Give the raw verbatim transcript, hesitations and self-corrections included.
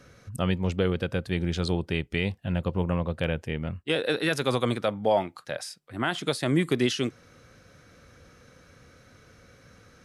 amit most beültetett végül is az o té pé ennek a programnak a keretében. Ja, ezek azok, amiket a bank tesz. A másik az, hogy a működésünk